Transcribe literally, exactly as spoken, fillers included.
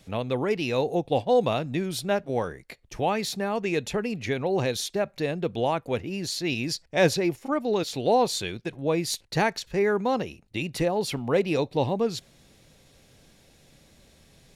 on the Radio Oklahoma News Network. Twice now, the Attorney General has stepped in to block what he sees as a frivolous lawsuit that wastes taxpayer money. Details from Radio Oklahoma's